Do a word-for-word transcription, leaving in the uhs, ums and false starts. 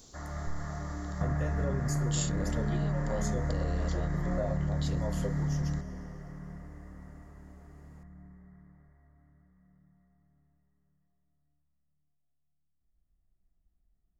Entendre l'instrument d'aquesta vibració permet al màxim els recursos.